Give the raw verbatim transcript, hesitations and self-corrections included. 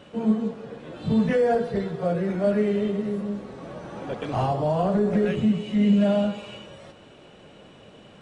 ফুটে আছে ঘরে ঘরে, আবার দেখি কিনা